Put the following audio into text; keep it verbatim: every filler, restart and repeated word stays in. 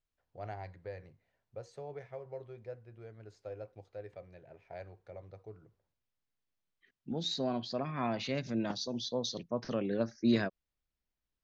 وانا عجباني. بس هو بيحاول برضو يجدد ويعمل ستايلات مختلفة من الالحان والكلام ده كله. بص، انا بصراحه شايف ان عصام صاصا الفتره اللي غاب فيها